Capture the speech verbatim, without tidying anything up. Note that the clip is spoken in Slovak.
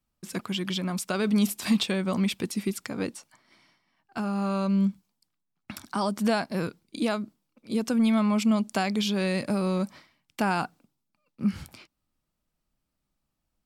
akože k ženám v stavebníctve, čo je veľmi špecifická vec. Um, ale teda ja, ja to vnímam možno tak, že uh, tá